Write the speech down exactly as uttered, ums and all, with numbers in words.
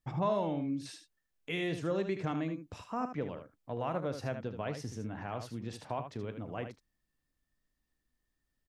homes is really becoming popular. A lot of us have devices in the house. We just talk to it and the lights